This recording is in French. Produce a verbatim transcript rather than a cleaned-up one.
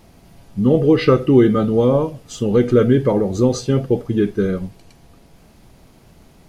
Nombreux châteaux et manoirs sont réclamés par leurs anciens propriétaires.